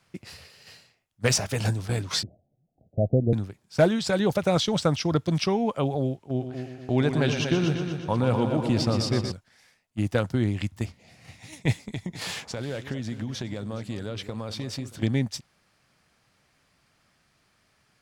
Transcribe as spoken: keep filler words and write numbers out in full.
Ben, ça fait de la nouvelle aussi. Ça fait de la nouvelle. Salut, salut, on fait attention, c'est un show de Puncho aux, aux, aux lettres majuscules. On a un robot qui est sensible. Il est un peu irrité. Salut à Crazy Goose également qui est là. J'ai commencé à essayer de streamer une petite.